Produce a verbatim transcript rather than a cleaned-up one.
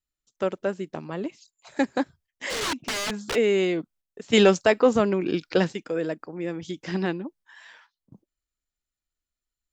tortas y tamales, que es, eh, si los tacos son un el clásico de la comida mexicana, ¿no?